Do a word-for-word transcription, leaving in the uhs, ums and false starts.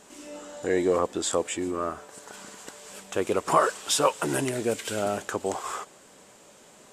There you go. I hope this helps you uh, take it apart. So, and then you got uh, a couple